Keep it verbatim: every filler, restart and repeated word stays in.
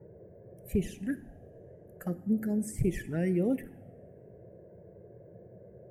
Fisle. Katten kan fisle i år.